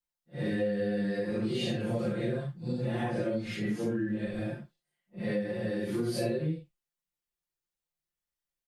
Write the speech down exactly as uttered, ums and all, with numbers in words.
روتيشن لفتره كده، ممكن حتى لو مش الفول الفول سالري.